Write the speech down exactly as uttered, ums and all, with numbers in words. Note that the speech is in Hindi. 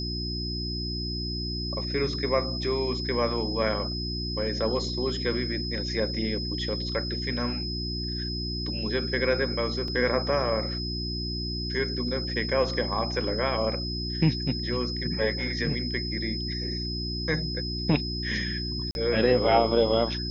और फिर उसके बाद जो उसके बाद वो हुआ है भाई साहब, वो सोच के अभी भी इतनी हंसी आती है कि पूछो। तो उसका टिफिन हम तुम मुझे फेंक रहे थे, मैं उसे फेंक रहा था, और फिर तुमने फेंका, उसके हाथ से लगा और जो उसकी मैगी जमीन पे गिरी। अरे बाप रे बाप।